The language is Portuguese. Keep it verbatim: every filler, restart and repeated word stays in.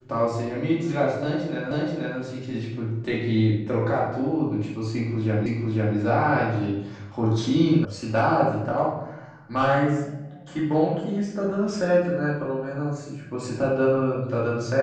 tal seja meio desgastante, né? né? No sentido de, tipo, ter que trocar tudo, tipo, ciclos de, ami- ciclos de amizade, rotina, cidades e tal. Mas que bom que isso tá dando certo, né? Pelo menos, tipo, se tá dando, tá dando certo.